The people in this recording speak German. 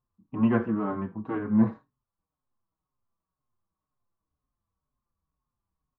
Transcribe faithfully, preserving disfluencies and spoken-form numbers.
Die negative oder eine gute Ebene.